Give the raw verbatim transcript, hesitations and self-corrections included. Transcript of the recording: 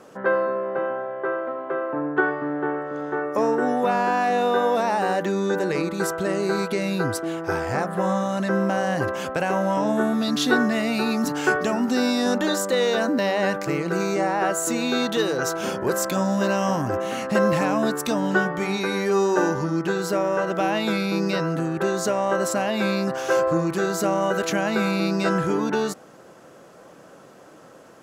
Oh, why, oh, why do the ladies play games? I have one in mind, but I won't mention names. Don't they understand that clearly I see just what's going on and how it's gonna be? Oh, who does all the buying and who does all the sighing? Who does all the trying and who does